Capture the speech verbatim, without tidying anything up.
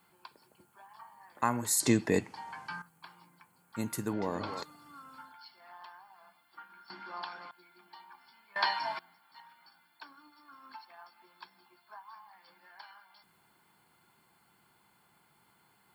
I was stupid into the world.